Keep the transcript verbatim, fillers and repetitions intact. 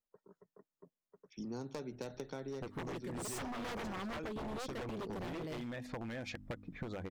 Finantza bitartekariak... Il m'a formé à chaque fois que quelque chose arrive.